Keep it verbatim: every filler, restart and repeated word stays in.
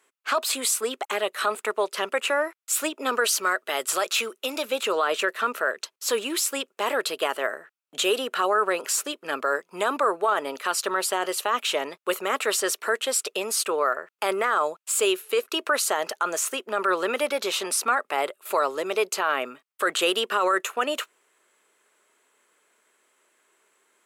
Helps you sleep at a comfortable temperature? Sleep Number smart beds let you individualize your comfort, so you sleep better together. J D Power ranks Sleep Number number one in customer satisfaction with mattresses purchased in-store. And now, save fifty percent on the Sleep Number limited edition smart bed for a limited time. For J D Power twenty twenty